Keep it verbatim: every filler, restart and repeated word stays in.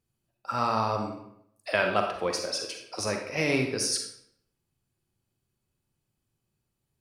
Um, and I left a voice message. I was like, "Hey, this is"